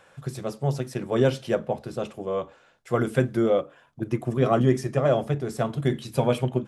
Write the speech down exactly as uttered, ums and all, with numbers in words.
que c'est vachement, c'est vrai que c'est le voyage qui apporte ça, je trouve. euh, tu vois, le fait de, euh, de découvrir un lieu, et cetera. Et en fait, c'est un truc euh, qui te sort vachement de compte.